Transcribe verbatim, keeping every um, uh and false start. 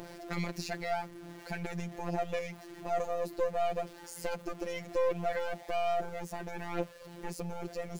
ਅਮਰਤ ਛਕਿਆ ਖੰਡੇ ਦੀ ਪੋਹਲੇ ਪਰ ਉਸ ਤੋਂ ਬਾਅਦ ਸੱਤ ਤਰੀਕ ਤੋਂ ਲਗਾਤਾਰ ਸਾਡੇ ਨਾਲ ਇਸ ਮੋਰਚੇ ਨੂੰ